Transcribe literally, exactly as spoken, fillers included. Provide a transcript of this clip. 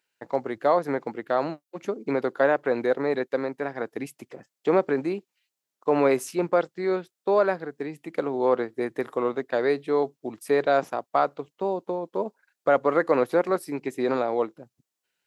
me ha complicado, se me complicaba mu- mucho y me tocaba aprenderme directamente las características. Yo me aprendí como de cien partidos todas las características de los jugadores, desde el color de cabello, pulseras, zapatos, todo, todo, todo, para poder reconocerlos sin que se dieran la vuelta.